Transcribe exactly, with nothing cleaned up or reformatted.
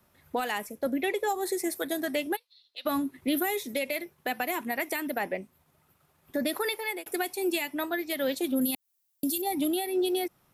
বলা আছে। তো ভিডিওটিকে অবশ্যই শেষ পর্যন্ত দেখবেন এবং রিভাইজ ডেটের ব্যাপারে আপনারা জানতে পারবেন। তো দেখুন এখানে দেখতে পাচ্ছেন যে এক নম্বরে যে রয়েছে জুনিয়র ইঞ্জিনিয়ার জুনিয়র ইঞ্জিনিয়ার